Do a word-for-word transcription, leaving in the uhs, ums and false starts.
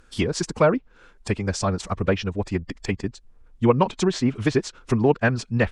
Here, Sister Clary, taking their silence for approbation of what he had dictated, you are not to receive visits from Lord M.'s nephew.